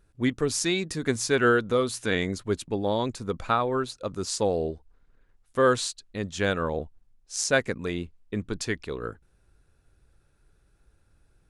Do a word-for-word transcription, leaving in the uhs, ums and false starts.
We proceed to consider those things which belong to the powers of the soul, first in general, secondly in particular.